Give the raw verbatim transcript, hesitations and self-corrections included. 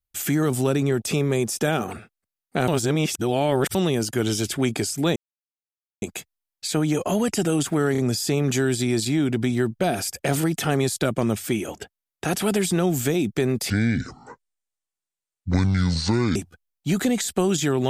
Fear of letting your teammates down. Azumi still are only as good as its weakest link. So you owe it to those wearing the same jersey as you to be your best every time you step on the field. That's why there's no vape in team. When you vape, you can expose your